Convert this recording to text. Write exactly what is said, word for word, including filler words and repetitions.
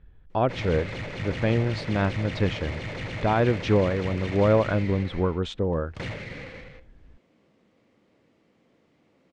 Oughtred, the famous mathematician, died of joy when the royal emblems were restored.